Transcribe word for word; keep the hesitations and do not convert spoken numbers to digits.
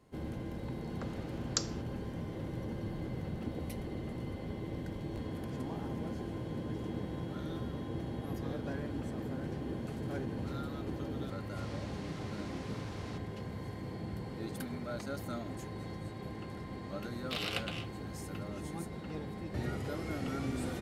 برچستم حالا یا باید اصطلاح چیز گرفتم من